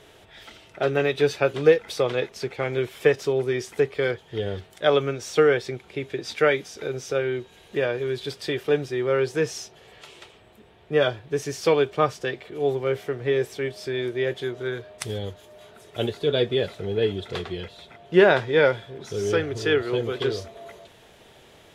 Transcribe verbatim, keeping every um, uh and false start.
and then it just had lips on it to kind of fit all these thicker yeah. elements through it and keep it straight. And so yeah, it was just too flimsy. Whereas this, yeah, this is solid plastic all the way from here through to the edge of the. Yeah, and it's still A B S. I mean, they used A B S. Yeah, yeah, it's so, the same yeah, material, same but material. just